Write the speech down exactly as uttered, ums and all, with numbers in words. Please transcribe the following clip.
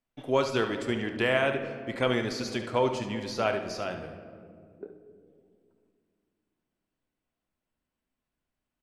was there between your dad becoming an assistant coach and you deciding to sign there?